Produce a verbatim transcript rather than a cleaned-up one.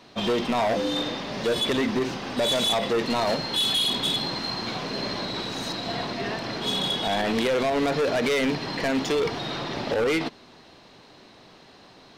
Update now. Just click this button, update now, and here one message again, come to read